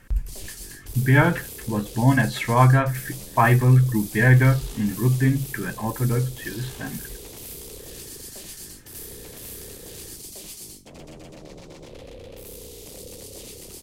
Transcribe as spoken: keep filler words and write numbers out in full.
Berg was born as Raga Feivel Gruberger in Brooklyn to an Orthodox Jewish family.